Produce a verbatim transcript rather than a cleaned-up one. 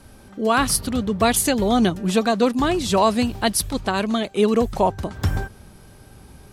O astro do Barcelona, o jogador mais jovem a disputar uma Eurocopa.